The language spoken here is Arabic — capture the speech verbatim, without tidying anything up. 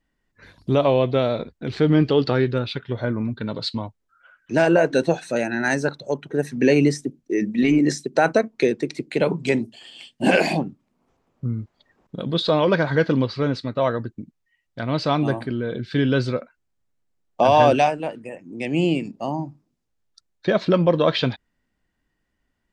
لا هو ده الفيلم اللي انت قلت عليه ده شكله حلو، ممكن ابقى اسمعه. لا لا، ده تحفة يعني. أنا عايزك تحطه كده في البلاي ليست، البلاي ليست بتاعتك، تكتب كيرة والجن. مم. لا، بص انا اقول لك على الحاجات المصريه اللي سمعتها وعجبتني. يعني مثلا عندك اه ال- الفيل الازرق، كان اه، حلو. لا لا، ج- جميل اه. في افلام برضو اكشن